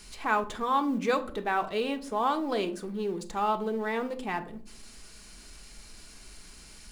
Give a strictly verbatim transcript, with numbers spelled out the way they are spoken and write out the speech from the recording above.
how Tom joked about Abe's long legs when he was toddling round the cabin.